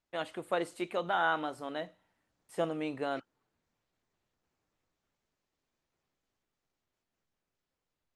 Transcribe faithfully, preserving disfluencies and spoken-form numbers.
Eu acho que o Fire Stick é o da Amazon, né? Se eu não me engano.